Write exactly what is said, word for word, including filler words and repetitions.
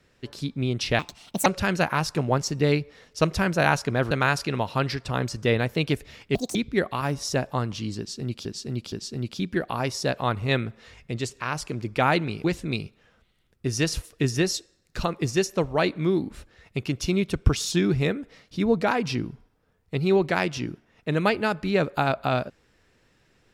to keep me in check. Sometimes I ask him once a day. Sometimes I ask him every. I'm asking him a hundred times a day. And I think if if you keep your eyes set on Jesus and you kiss and you kiss and you keep your eyes set on him and just ask him to guide me with me, is this is this come is this the right move? And continue to pursue him. He will guide you, and he will guide you. And it might not be a a, a